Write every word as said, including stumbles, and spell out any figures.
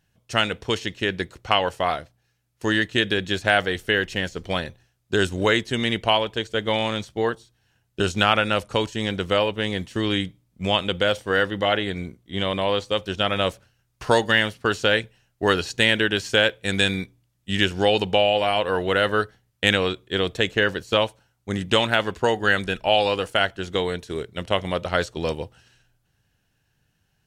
trying to push a kid to Power Five, for your kid to just have a fair chance of playing. There's way too many politics that go on in sports. There's not enough coaching and developing and truly wanting the best for everybody and, you know, and all this stuff. There's not enough programs per se where the standard is set and then you just roll the ball out or whatever and it'll it'll take care of itself. When you don't have a program, then all other factors go into it. And I'm talking about the high school level.